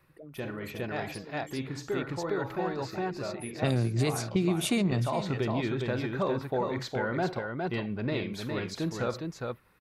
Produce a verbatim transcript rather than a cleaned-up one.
Generation, Generation X, X, the conspiratorial, the conspiratorial fantasy. It's also been used as a code for experimental, in the names, for instance, of